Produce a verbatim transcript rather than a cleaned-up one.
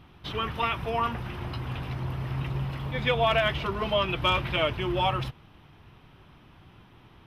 Swim platform. Gives you a lot of extra room on the boat to do water.